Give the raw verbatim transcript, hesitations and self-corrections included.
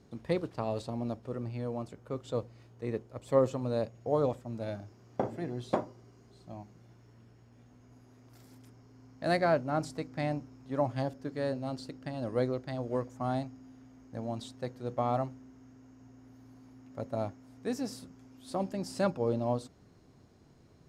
some paper towels. So I'm gonna put them here once they're cooked, so they absorb some of the oil from the fritters. So, and I got a non-stick pan. You don't have to get a non-stick pan. A regular pan will work fine. They won't stick to the bottom. But uh, this is something simple, you know.